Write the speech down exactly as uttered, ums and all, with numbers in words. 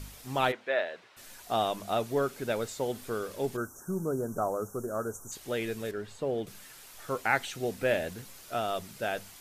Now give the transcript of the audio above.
My Bed, um, a work that was sold for over two million dollars, where the artist displayed and later sold her actual bed um, that